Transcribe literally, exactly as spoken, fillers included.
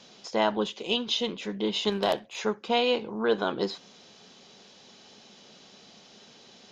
established ancient tradition that trochaic rhythm is